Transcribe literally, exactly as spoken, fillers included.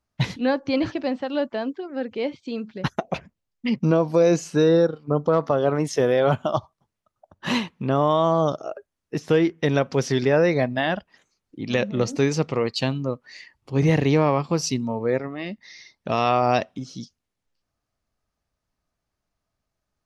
No tienes que pensarlo tanto porque es simple. No puede ser, no puedo apagar mi cerebro. No, estoy en la posibilidad de ganar y la- lo Ujú. estoy desaprovechando. Voy de arriba a abajo sin moverme. Ah, y